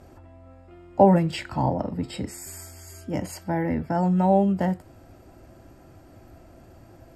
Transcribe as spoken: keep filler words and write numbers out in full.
orange color, which is, yes, very well known that